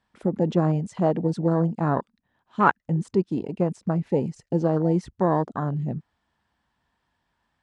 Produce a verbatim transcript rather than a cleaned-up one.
from the giant's head was welling out, hot and sticky against my face as I lay sprawled on him.